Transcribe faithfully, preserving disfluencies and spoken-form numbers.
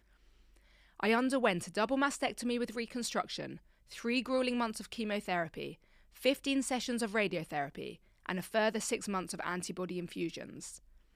I underwent a double mastectomy with reconstruction, three grueling months of chemotherapy, fifteen sessions of radiotherapy, and a further six months of antibody infusions.